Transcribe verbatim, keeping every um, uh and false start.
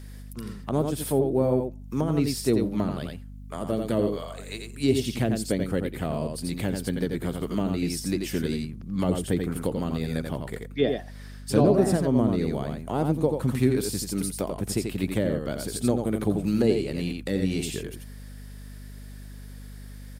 And I just thought, well, money's still money. I don't go, yes, you can spend credit cards and you can spend debit cards, but money is literally, most people have got money in their pocket. Yeah. So I'm not going to take my money away. I haven't got computer systems that I particularly care about, so it's not going to cause me any any issue.